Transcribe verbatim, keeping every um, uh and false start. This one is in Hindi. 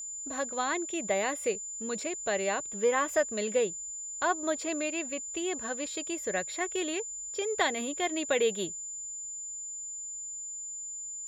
भगवान की दया से मुझे पर्याप्त विरासत मिल गई। अब मुझे मेरे वित्तीय भविष्य की सुरक्षा के लिए चिंता नहीं करनी पड़ेगी।